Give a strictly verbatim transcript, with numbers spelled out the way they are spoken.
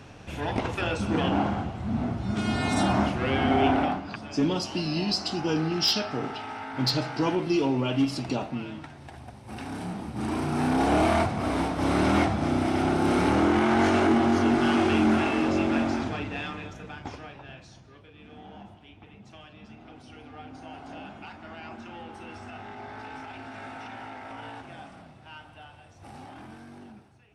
from the first run. They must be used to their new shepherd and have probably already forgotten.